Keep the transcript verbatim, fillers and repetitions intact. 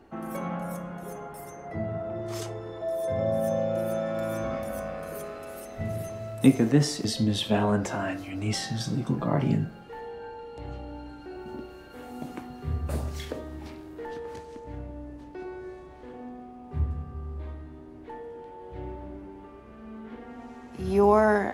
Nika, this is Miss Valentine, your niece's legal guardian. You're